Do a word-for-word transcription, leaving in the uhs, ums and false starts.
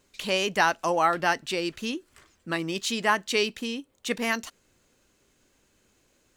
k dot o r dot j p, mainichi dot j p, Japan